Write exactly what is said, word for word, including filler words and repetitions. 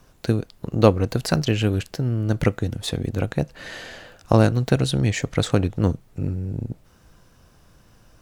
Ти, добре, ти в центрі живеш, ти не прокинувся від ракет, але ну, ти розумієш, що відбувається. Ну,